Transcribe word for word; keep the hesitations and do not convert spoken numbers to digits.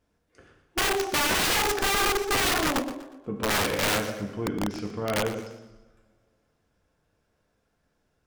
What's that sound? The boy asked, completely surprised.